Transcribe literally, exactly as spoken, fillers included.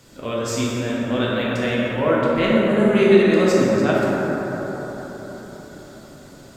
or this evening, or at night time, or depending on whenever you're going to be listening this afternoon.